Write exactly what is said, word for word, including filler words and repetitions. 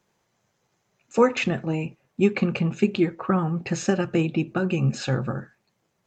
Fortunately, you can configure Chrome to set up a debugging server.